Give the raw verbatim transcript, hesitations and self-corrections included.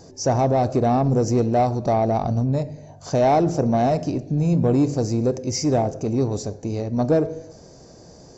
सहाबा किराम रज़ी अल्लाह ताला अन्हुम ने ख्याल फरमाया कि इतनी बड़ी फजीलत इसी रात के लिए हो सकती है, मगर